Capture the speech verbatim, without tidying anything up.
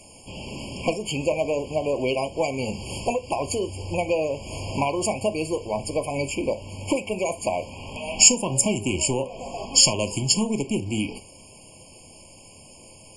还是停在那个那个围栏外面，那么导致那个马路上，特别是往这个方向去的，会更加窄。受访参与者说，少了停车位的便利。